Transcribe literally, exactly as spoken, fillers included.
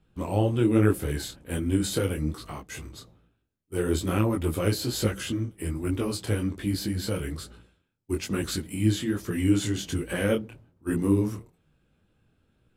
an all-new interface, and new settings options. There is now a Devices section in Windows ten P C settings, which makes it easier for users to add, remove,